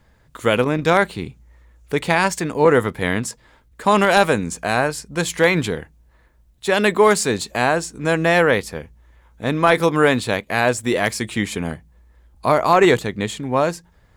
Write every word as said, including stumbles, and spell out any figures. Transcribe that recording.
Gretelyn Darkey. The cast in order of appearance: Connor Evans as the Stranger, Jenna Gorsuch as the narrator, and Michael Marinchak as the executioner. Our audio technician was